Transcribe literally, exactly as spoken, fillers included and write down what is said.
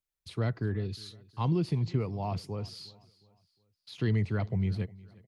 This record is, I'm listening to it lossless, streaming through Apple Music.